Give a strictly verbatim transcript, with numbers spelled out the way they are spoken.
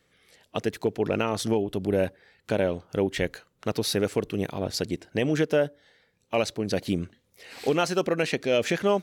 A teďko podle nás dvou to bude Karel Rouček. Na to si ve Fortuně ale vsadit nemůžete, alespoň zatím. Od nás je to pro dnešek všechno.